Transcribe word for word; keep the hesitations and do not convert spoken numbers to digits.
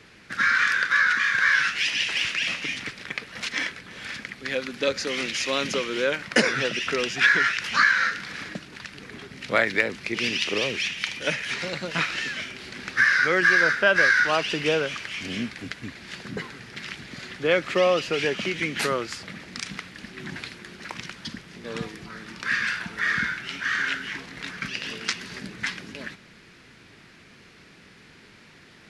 We have the ducks over and swans over there. And we have the crows here. Why they're keeping crows? Birds of a feather flock together. They're crows, so they're keeping crows.